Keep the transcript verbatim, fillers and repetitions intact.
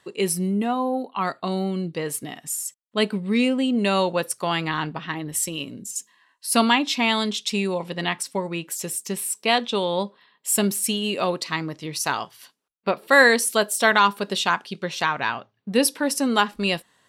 is know our own business, like really know what's going on behind the scenes. So my challenge to you over the next four weeks is to schedule some C E O time with yourself. But first, let's start off with the shopkeeper shout out. This person left me a